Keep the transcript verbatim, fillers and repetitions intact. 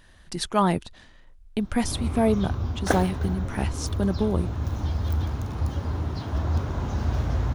described impressed me very much as I have been impressed when a boy.